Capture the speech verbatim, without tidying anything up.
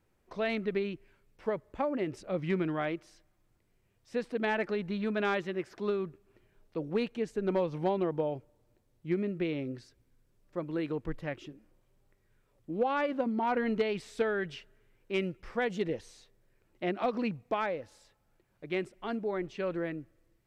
claim to be proponents of human rights, systematically dehumanize and exclude the weakest and the most vulnerable human beings from legal protection. Why the modern-day surge in prejudice and ugly bias against unborn children